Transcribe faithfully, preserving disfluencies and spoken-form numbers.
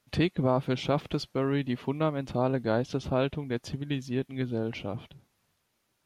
Tigg war für Shaftesbury die fundamentale Geisteshaltung der zivilisierten Gesellschaft.